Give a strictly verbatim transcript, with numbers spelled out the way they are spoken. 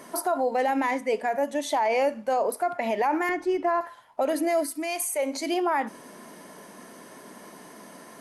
उसका वो वाला मैच देखा था जो शायद उसका पहला मैच ही था और उसने उसमें सेंचुरी मार